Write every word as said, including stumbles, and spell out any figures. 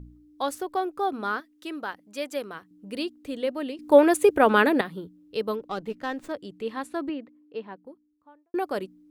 ଅଶୋକଙ୍କ ମାଆ କିମ୍ବା ଜେଜେମାଆ ଗ୍ରୀକ୍ ଥିଲେ ବୋଲି କୌଣସି ପ୍ରମାଣ ନାହିଁ ଏବଂ ଅଧିକାଂଶ ଇତିହାସବିଦ୍ ଏହାକୁ ଖଣ୍ଡନ କରି ।